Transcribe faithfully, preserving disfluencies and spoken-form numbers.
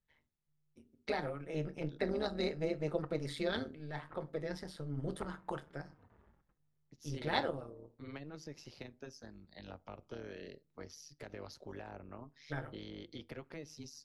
Claro, en, en términos de, de- de competición, las competencias son mucho más cortas. Y Sí, claro, menos exigentes en, en la parte de, pues, cardiovascular, ¿no? claro. Y, y creo que sí